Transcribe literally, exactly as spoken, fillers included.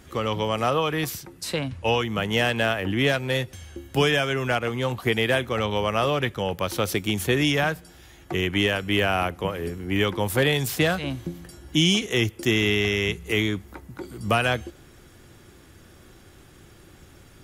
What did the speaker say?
con los gobernadores, sí. Hoy, mañana, el viernes. Puede haber una reunión general con los gobernadores, como pasó hace quince días, eh, vía, vía eh, videoconferencia. Sí. Y este, eh, van a